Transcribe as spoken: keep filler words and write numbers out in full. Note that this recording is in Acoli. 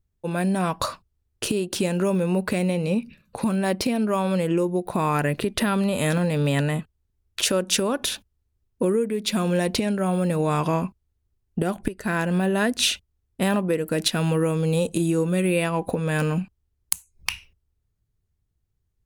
manok ki i kin romi mukene-ni kun latin romoni lubo kore ki tam ni enoni mine. Cut cut orudo ocamu latin romoni woko dok pi kare malac en obedo ka camo romoni i yo me ryeko kumeno.